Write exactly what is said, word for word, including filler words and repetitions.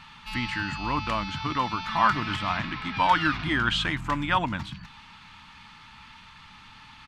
Features Road Dog's hood over cargo design to keep all your gear safe from the elements.